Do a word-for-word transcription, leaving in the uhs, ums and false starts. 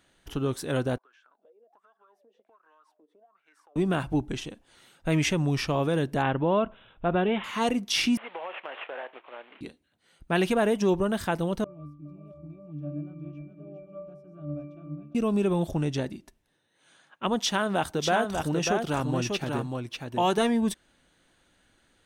ارتدوکس ارادت داشتن و این اتفاق باعث میشه که راسپوتین هم حسابی محبوب بشه و میشه مشاور دربار و برای هر چیزی باهاش مشورت میکنن دیگه. ملکه برای جبران خدمات رو میره به اون خونه جدید. اما چند وقت بعد چند وقت خونه شد رمال کده. آدمی بود